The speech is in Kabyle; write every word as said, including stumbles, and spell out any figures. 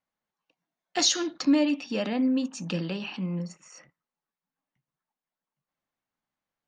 Acu n tmerrit yerran mi yettgalla iḥennet.